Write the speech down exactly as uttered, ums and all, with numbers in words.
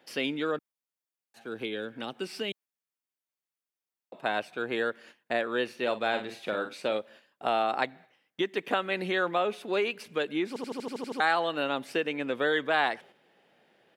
senior pastor here, not the senior pastor here at Ridgedale Baptist Church. So uh, I get to come in here most weeks, but usually Alan and I'm sitting in the very back.